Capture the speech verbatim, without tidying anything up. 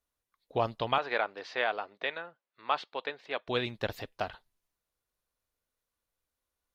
Cuanto más grande sea la antena, más potencia puede interceptar.